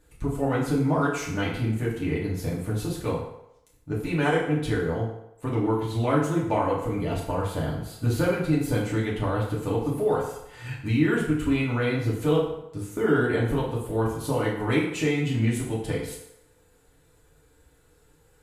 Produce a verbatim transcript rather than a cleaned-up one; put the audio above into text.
Performance in March nineteen fifty-eight in San Francisco. The thematic material for the work is largely borrowed from Gaspar Sanz, the seventeenth century guitarist of Philip the Fourth. The years between reigns of Philip the Third and Philip the Fourth saw a great change in musical taste.